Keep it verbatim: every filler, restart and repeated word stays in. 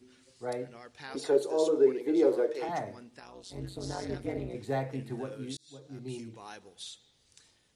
right? Because all of the videos are tagged, and so now you're getting exactly to what you what you need. Bibles.